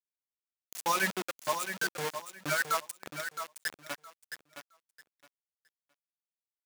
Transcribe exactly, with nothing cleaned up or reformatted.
fall into the fall into the fall into the